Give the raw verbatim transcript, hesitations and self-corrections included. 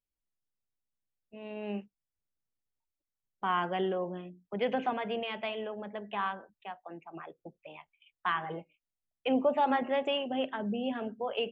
हम्म। पागल लोग हैं, मुझे तो समझ ही नहीं आता इन लोग मतलब क्या क्या कौन सा माल फूकते हैं यार। पागल है। इनको समझना चाहिए भाई, अभी हमको एक